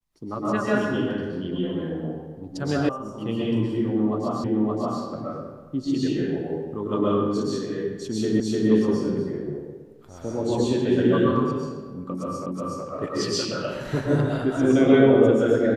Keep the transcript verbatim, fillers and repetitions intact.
夏休みにめちゃめちゃ研究を回して回したら、ピーシー でもプログラムをしてシミュレーションするんですけど、そのシミュレーションがムカつかなかった。で、それを全然